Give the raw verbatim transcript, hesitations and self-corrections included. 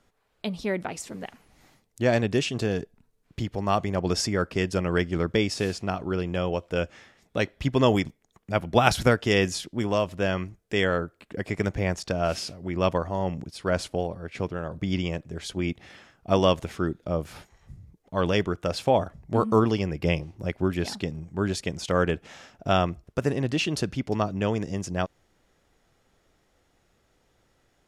and hear advice from them. Yeah, in addition to people not being able to see our kids on a regular basis, not really know what the, like, people know we have a blast with our kids. We love them. They are a kick in the pants to us. We love our home. It's restful. Our children are obedient. They're sweet. I love the fruit of our labor thus far. We're mm-hmm. early in the game. Like we're just yeah. getting, we're just getting started. Um, but then in addition to people not knowing the ins and outs,